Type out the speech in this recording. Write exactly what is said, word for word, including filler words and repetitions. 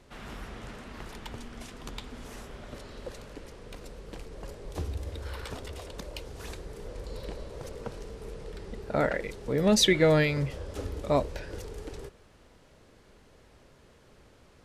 Alright, we must be going up.